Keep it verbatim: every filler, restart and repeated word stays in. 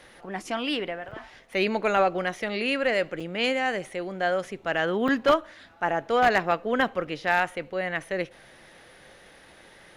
Vacunación libre, ¿verdad? Seguimos con la vacunación libre de primera, de segunda dosis para adultos, para todas las vacunas, porque ya se pueden hacer